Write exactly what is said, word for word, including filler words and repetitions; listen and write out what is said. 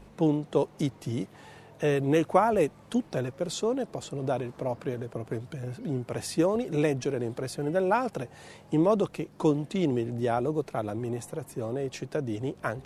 punto it, eh, nel quale tutte le persone possono dare il proprio, le proprie impressioni, leggere le impressioni dell'altre, in modo che continui il dialogo tra l'amministrazione e i cittadini anche